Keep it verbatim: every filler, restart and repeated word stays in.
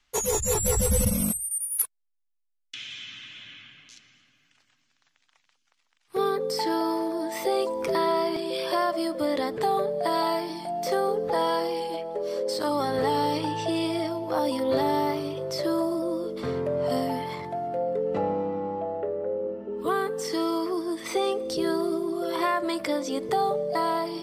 Want to think I have you, but I don't like to lie. So I lie here while you lie to her. Want to think you have me, cause you don't lie.